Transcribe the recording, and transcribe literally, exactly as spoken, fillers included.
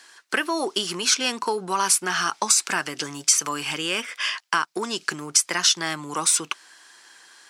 Prvou ich myšlienkou bola snaha ospravedlniť svoj hriech a uniknúť strašnému rozsudku.